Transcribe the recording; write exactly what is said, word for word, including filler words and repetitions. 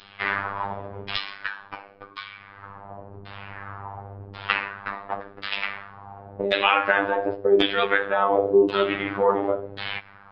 A lot of times I just bring the drill bit down with a little W D forty, but